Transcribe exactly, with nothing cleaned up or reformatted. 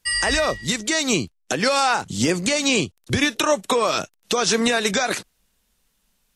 Алло, Евгений! Алло, Евгений! Бери трубку! Тоже мне олигарх